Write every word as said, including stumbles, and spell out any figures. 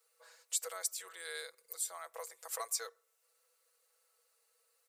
четиринадесети юли е националният празник на Франция.